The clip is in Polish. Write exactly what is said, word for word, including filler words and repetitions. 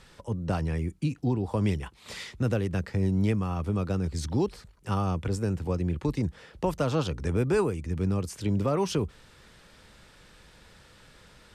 oddania i uruchomienia. Nadal jednak nie ma wymaganych zgód, a prezydent Władimir Putin powtarza, że gdyby były i gdyby Nord Stream dwa ruszył,